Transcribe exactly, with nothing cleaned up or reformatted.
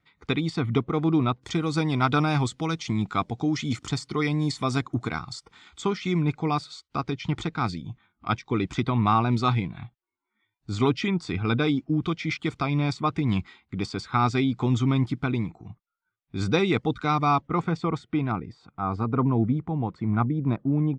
který se v doprovodu nadpřirozeně nadaného společníka pokouší v přestrojení svazek ukrást, což jim Nicholas statečně překazí, ačkoliv přitom málem zahyne. Zločinci hledají útočiště v tajné svatyni, kde se scházejí konzumenti pelinku. Zde je potkává profesor Spinalis a za drobnou výpomoc jim nabídne únik